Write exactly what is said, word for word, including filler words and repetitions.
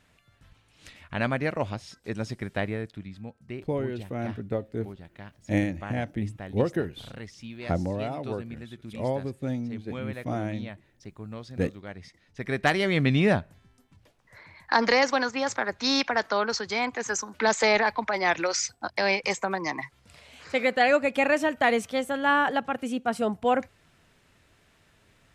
Ana María Rojas es la secretaria de Turismo de Boyacá. Boyacá se prepara, está lista, recibe a cientos de miles de turistas, se mueve la economía, se conocen los lugares. Secretaria, bienvenida. Andrés, buenos días para ti y para todos los oyentes. Es un placer acompañarlos eh, esta mañana. Secretaria, algo que hay que resaltar es que esta es la, la participación por